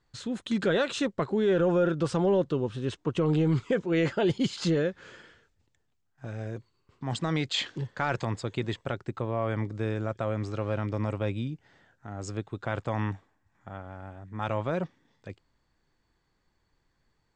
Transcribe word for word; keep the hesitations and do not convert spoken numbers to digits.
Słów kilka. Jak się pakuje rower do samolotu? Bo przecież pociągiem nie pojechaliście. E, można mieć karton, co kiedyś praktykowałem, gdy latałem z rowerem do Norwegii. E, zwykły karton e, na rower.